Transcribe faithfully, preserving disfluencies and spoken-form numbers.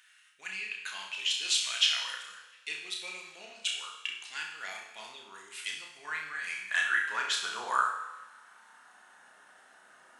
When he had accomplished this much, however, it was but a moment's work to clamber out upon the roof in the pouring rain and replace the door.